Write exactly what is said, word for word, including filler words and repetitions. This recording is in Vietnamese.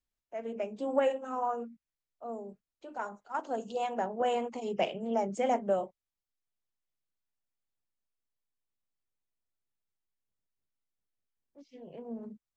Tại vì bạn chưa quen thôi. Ừ, chứ còn có thời gian bạn quen thì bạn làm sẽ làm được. Ừ. Ừ.